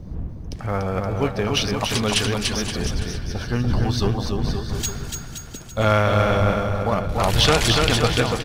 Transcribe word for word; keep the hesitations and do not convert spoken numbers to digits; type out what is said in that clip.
Euh, on voit que d'ailleurs chez Arsenal Algérie, ça fait quand même une grosse zone. Euh, voilà. Alors déjà, déjà qu'un pas faire.